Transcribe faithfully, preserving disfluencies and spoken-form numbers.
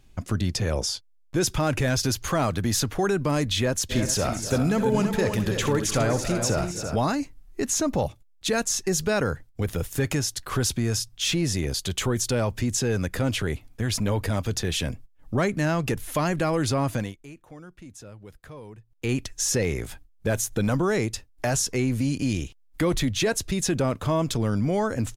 for details. This podcast is proud to be supported by Jets Pizza, Jets, the number the one number pick one in Detroit-style pizza. pizza. Why? It's simple. Jets is better. With the thickest, crispiest, cheesiest Detroit-style pizza in the country, there's no competition. Right now, get five dollars off any eight-corner pizza with code eight save. That's the number eight, S A V E. Go to jets pizza dot com to learn more and